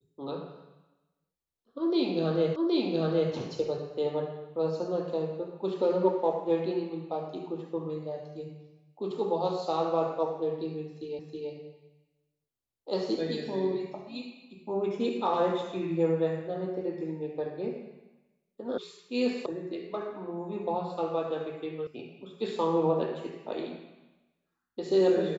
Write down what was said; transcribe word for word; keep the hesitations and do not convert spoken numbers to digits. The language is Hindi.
हाँ, नहीं गाने हाँ, नहीं गाने अच्छे-अच्छे बनते हैं बट थोड़ा-सा ना क्या है क कुछ गानों को पॉपुलैरिटी नहीं मिल पाती, कुछ को मिल जाती है, कुछ को बहुत साल बाद पॉपुलैरिटी मिलती है। ऐसी सही है, एक सही है। मूवी थी एक मूवी थी R H T D M रहना है तेरे दिल में करके, है ना? उसके सॉन्ग थे बट मूवी बहुत साल बाद जाके फेमस हुई। उसके सॉन्ग भी बहुत अच्छे थे भाई। जैसे अभी सही है।